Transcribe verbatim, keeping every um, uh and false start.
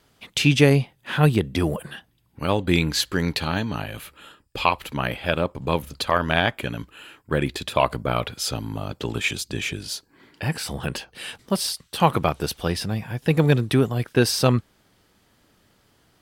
T J, how you doing? Well, being springtime, I have popped my head up above the tarmac and am ready to talk about some uh, delicious dishes. Excellent. Let's talk about this place, and I, I think I'm going to do it like this. Um,